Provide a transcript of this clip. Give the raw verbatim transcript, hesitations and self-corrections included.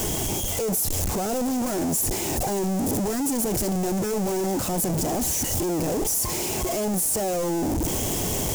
It's probably worms. Um, worms is like the number one cause of death in goats, and so